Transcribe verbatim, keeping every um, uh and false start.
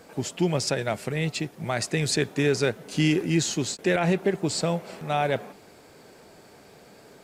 costuma sair na frente, mas tenho certeza que isso terá repercussão na área